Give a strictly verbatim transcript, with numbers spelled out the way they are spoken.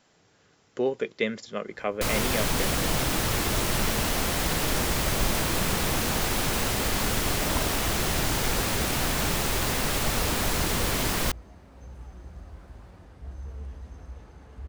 Both victims did not recover any of their